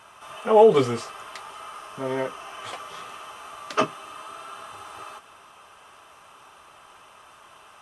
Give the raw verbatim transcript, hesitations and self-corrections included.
How old is this? ninety-eight.